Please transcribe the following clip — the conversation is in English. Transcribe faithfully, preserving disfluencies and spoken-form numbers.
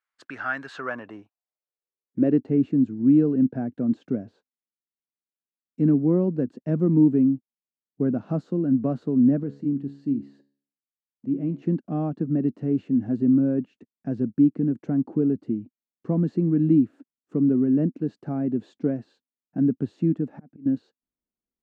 behind the serenity. Meditation's real impact on stress. In a world that's ever moving, where the hustle and bustle never seem to cease, the ancient art of meditation has emerged as a beacon of tranquility, promising relief from the relentless tide of stress and the pursuit of happiness.